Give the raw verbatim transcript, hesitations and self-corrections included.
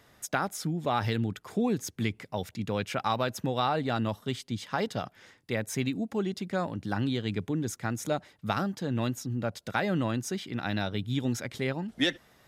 Dazu war Helmut Kohls Blick auf die deutsche Arbeitsmoral ja noch richtig heiter. Der C D U-Politiker und langjährige Bundeskanzler warnte neunzehnhundertdreiundneunzig in einer Regierungserklärung: Wir